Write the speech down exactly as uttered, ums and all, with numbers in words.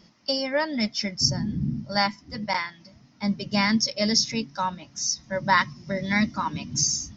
Aaron Richardson left the band and began to illustrate comics for Back Burner Comics.